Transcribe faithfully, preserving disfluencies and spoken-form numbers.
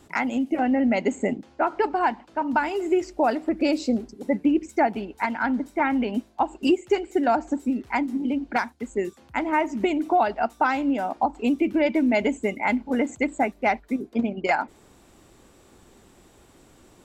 and internal medicine. Doctor Bhatt combines these qualifications with a deep study and understanding of Eastern philosophy and healing practices, and has been called a pioneer of integrative medicine and holistic psychiatry in India.